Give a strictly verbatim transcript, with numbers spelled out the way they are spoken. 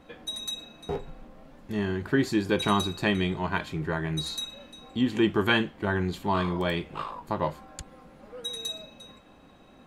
Yeah, increases their chance of taming or hatching dragons. Usually prevent dragons flying away. Fuck off.